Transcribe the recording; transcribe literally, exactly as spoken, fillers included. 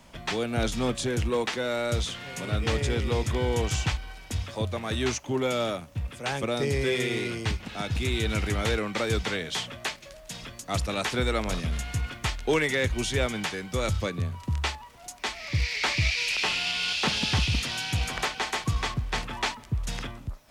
Buenas noches, locas. Buenas noches, locos. J mayúscula. Frante. Aquí en el Rimadero, en Radio tres. Hasta las tres de la mañana. Única y exclusivamente en toda España.